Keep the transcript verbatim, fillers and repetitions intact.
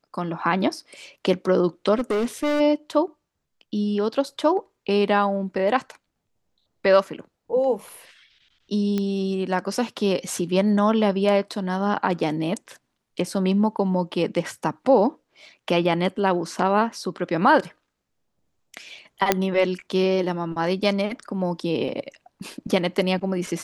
con los años que el productor de ese show y otros shows era un pederasta, pedófilo. Uf. Y la cosa es que si bien no le había hecho nada a Janet, eso mismo como que destapó que a Janet la abusaba su propia madre. Al nivel que la mamá de Janet, como que Janet tenía como